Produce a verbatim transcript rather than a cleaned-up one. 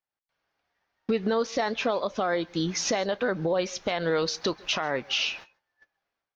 With no central authority, Senator Boyce Penrose took charge.